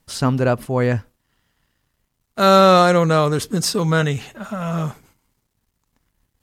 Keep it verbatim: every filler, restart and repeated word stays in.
summed it up for you? Uh, I don't know. There's been so many. Uh,